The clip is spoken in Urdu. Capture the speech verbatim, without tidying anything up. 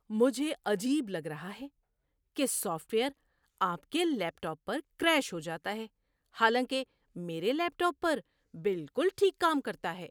مجھے عجیب لگ رہا ہے کہ سافٹ ویئر آپ کے لیپ ٹاپ پر کریش ہو جاتا ہے حالانکہ میرے لیپ ٹاپ پر بالکل ٹھیک کام کرتا ہے۔